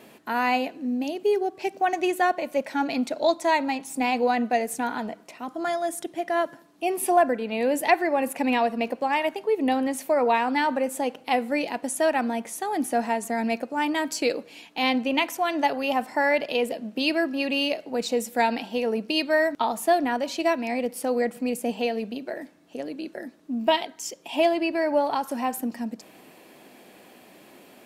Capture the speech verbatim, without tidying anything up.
I maybe will pick one of these up. If they come into Ulta, I might snag one, but it's not on the top of my list to pick up. In celebrity news, everyone is coming out with a makeup line. I think we've known this for a while now, but it's like every episode I'm like, so-and-so has their own makeup line now too. And the next one that we have heard is Bieber Beauty, which is from Hailey Bieber. Also, now that she got married, it's so weird for me to say Hailey Bieber. Hailey Bieber. But Hailey Bieber will also have some competition.